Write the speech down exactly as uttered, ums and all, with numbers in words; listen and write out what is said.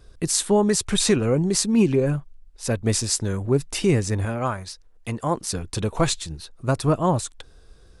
"It's for Miss Priscilla and Miss Amelia," said Missus Snow with tears in her eyes, in answer to the questions that were asked.